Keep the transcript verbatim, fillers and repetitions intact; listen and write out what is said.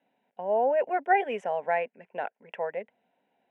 "Oh, it were Brayley's all right," McNutt retorted.